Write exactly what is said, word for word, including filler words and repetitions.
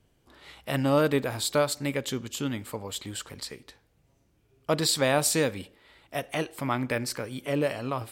er noget af det, der har størst negativ betydning for vores livskvalitet. Og desværre ser vi, at alt for mange danskere i alle aldre